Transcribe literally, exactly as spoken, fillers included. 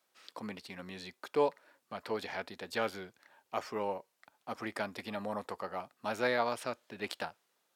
コミュニティのミュージックと、まあ、当時流行っていたジャズ、アフロアフリカン的なものとかが混ざり合わさってできた